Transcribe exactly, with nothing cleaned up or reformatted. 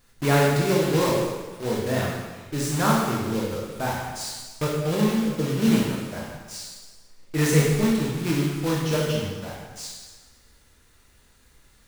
The ideal world for them is not the world of facts, but only of the meaning of facts. It is a point of view for judging facts.